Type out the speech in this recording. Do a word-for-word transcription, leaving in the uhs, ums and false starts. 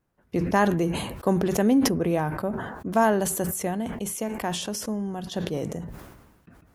Più tardi, completamente ubriaco, va alla stazione e si accascia su un marciapiede.